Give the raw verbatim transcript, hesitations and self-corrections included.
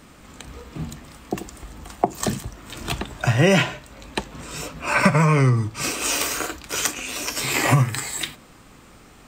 اهي